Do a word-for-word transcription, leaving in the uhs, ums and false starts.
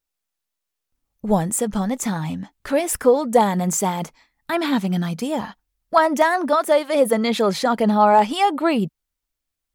Once upon a time, Chris called Dan and said, "I'm having an idea." When Dan got over his initial shock and horror, he agreed.